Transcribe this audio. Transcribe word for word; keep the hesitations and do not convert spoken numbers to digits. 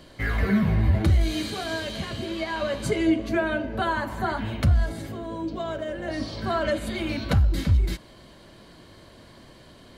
Happy hour, too drunk by far. Burst full Waterloo, fall asleep.